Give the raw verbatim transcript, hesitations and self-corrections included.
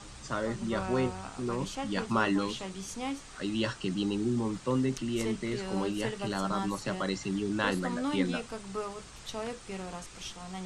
¿sabes? Días buenos, Когда días обещать, если будешь malos. объяснять, Hay días que vienen un montón de цель, clientes, como э, hay días цель que la verdad no se вакцинации. aparece ni un alma en Просто la tienda. многие, как бы, вот человек первый раз пришла, она